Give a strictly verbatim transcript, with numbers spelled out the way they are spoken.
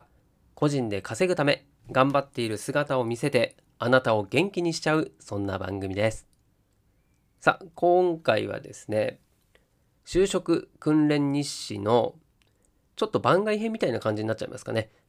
個人で稼ぐため頑張っている姿を見せてあなたを元気にしちゃう、そんな番組です。さあ、今回はですね、就職訓練日誌のちょっと番外編みたいな感じになっちゃいますかね。